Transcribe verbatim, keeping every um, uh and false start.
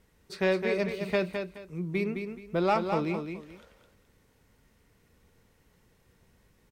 heavy, and he had been melancholy.